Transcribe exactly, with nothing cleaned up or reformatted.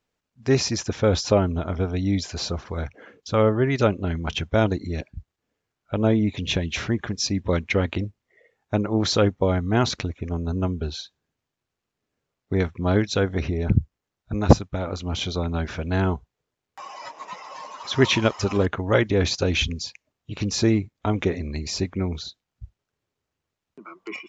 This is the first time that I've ever used the software, so I really don't know much about it yet. I know you can change frequency by dragging and also by mouse clicking on the numbers. We have modes over here, and that's about as much as I know for now. Switching up to the local radio stations, you can see I'm getting these signals. Ambitious